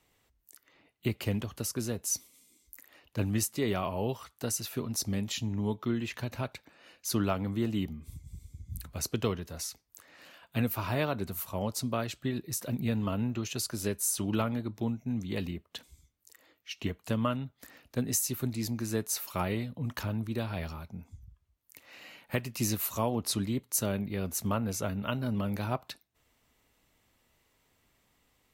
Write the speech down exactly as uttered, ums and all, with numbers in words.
Ihr kennt doch das Gesetz. Dann wisst ihr ja auch, dass es für uns Menschen nur Gültigkeit hat, solange wir leben. Was bedeutet das? Eine verheiratete Frau zum Beispiel ist an ihren Mann durch das Gesetz so lange gebunden, wie er lebt. Stirbt der Mann, dann ist sie von diesem Gesetz frei und kann wieder heiraten. Hätte diese Frau zu Lebzeiten ihres Mannes einen anderen Mann gehabt,